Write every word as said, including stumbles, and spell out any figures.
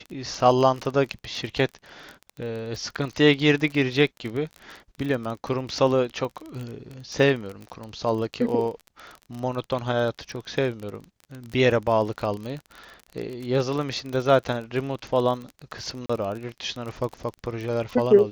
sallantıda gibi, şirket e, sıkıntıya girdi, girecek gibi. Biliyorum, ben kurumsalı çok e, sevmiyorum. Kurumsaldaki o monoton hayatı çok sevmiyorum. Bir yere bağlı kalmayı. E, yazılım işinde zaten remote falan kısımları var. Yurt dışından ufak ufak projeler falan oluyor.